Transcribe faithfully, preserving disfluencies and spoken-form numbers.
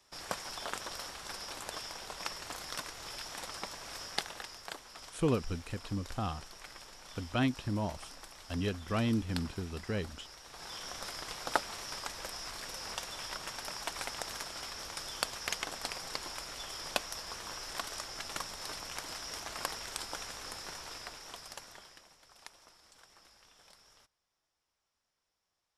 Philip had kept him apart, had banked him off, and yet drained him to the dregs.